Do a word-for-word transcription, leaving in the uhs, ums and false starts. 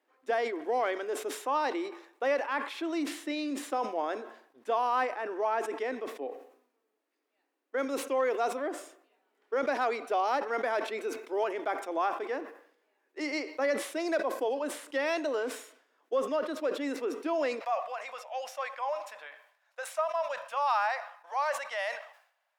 day Rome and the society, they had actually seen someone die and rise again before. Remember the story of Lazarus? Remember how he died? Remember how Jesus brought him back to life again? It, it, they had seen it before. What was scandalous was not just what Jesus was doing, but what he was also going to do. That someone would die, rise again,